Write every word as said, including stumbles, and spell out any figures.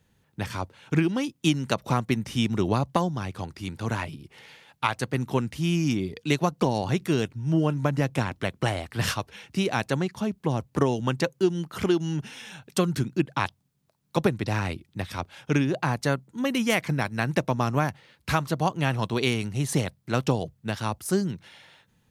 นะครับหรือไม่อินกับความเป็นทีมหรือว่าเป้าหมายของทีมเท่าไหร่อาจจะเป็นคนที่เรียกว่าก่อให้เกิดมวลบรรยากาศแปลกๆนะครับที่อาจจะไม่ค่อยปลอดโปร่งมันจะอึมครึมจนถึงอึดอัดก็เป็นไปได้นะครับหรืออาจจะไม่ได้แยกขนาดนั้นแต่ประมาณว่าทำเฉพาะงานของตัวเองให้เสร็จแล้วจบนะครับซึ่ง